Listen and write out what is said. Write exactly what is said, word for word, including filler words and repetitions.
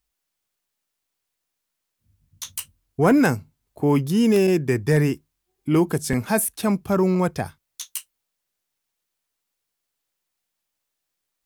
Wannan kogi ne da dare lokacin hasken farin wata.